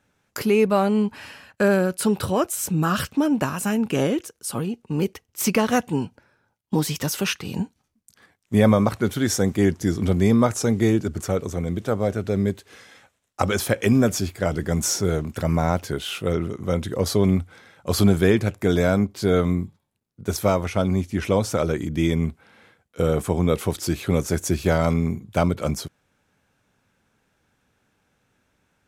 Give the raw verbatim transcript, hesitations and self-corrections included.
Klebern äh, zum Trotz macht man da sein Geld, sorry, mit Zigaretten. Muss ich das verstehen? Ja, man macht natürlich sein Geld, dieses Unternehmen macht sein Geld, es bezahlt auch seine Mitarbeiter damit. Aber es verändert sich gerade ganz äh, dramatisch, weil, weil natürlich auch so, ein, auch so eine Welt hat gelernt, ähm, das war wahrscheinlich nicht die schlauste aller Ideen, äh, vor hundertfünfzig, hundertsechzig Jahren damit anzufangen.